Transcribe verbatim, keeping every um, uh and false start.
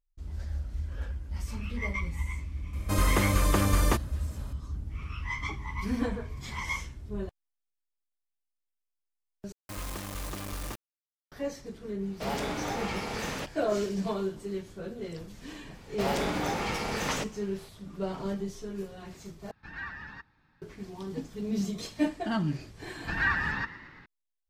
Langsung kita guys. Voilà. Presque toute la musique dans le téléphone et, et c'était le, bah, un des seuls acceptables. Le plus loin d'être une musique. Ah.